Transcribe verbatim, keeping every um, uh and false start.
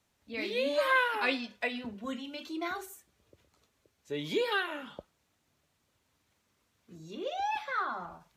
You're yeah. Are you are you Woody Mickey Mouse? Say yeah. Yeah.